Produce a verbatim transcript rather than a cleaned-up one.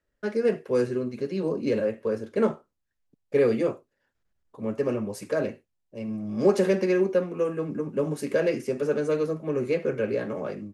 nada que ver, puede ser un indicativo y a la vez puede ser que no, creo yo. Como el tema de los musicales. Hay mucha gente que le gustan los, los- los- los musicales y siempre se ha pensado que son como los gays, pero en realidad no, hay